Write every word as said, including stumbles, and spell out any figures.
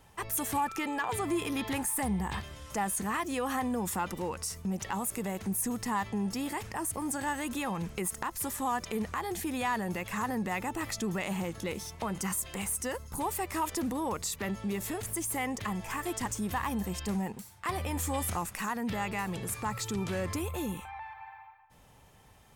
Ab sofort genauso wie Ihr Lieblingssender. Das Radio Hannover Brot mit ausgewählten Zutaten direkt aus unserer Region ist ab sofort in allen Filialen der Kahlenberger Backstube erhältlich. Und das Beste? Pro verkauftem Brot spenden wir fünfzig Cent an karitative Einrichtungen. Alle Infos auf kahlenberger Backstube punkt de.